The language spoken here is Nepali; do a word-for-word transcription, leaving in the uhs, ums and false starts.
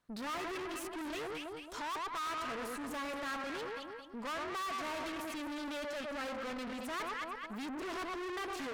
ड्राइभिङ स्कुलले थप पाठहरू सुझाए तापनि गन्दा ड्राइभिङ सिमुलेटर प्रयोग गर्ने विचार विद्रोहपूर्ण थियो।